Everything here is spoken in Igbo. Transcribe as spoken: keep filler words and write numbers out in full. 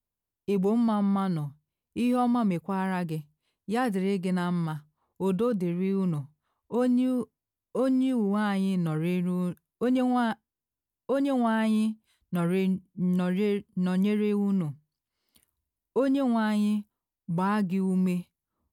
Igbo mma mma nọ, ihe ọma mekwara gị, ya dịrị gị na mma, udo dịrị unu. Onye onye nwe anyị nọrịrị onye nwa onye nwe anyị nọrị nọrị nọnyere unu. Onye nwe anyị gbaa gị ume,